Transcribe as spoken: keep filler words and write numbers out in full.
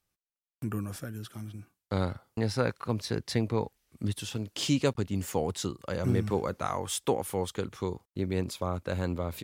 Under fattighedsgrænsen. Ja. Jeg sad og kom til at tænke på, hvis du sådan kigger på din fortid, og jeg er mm. med på, at der er jo stor forskel på Jeppe Jens var, da han var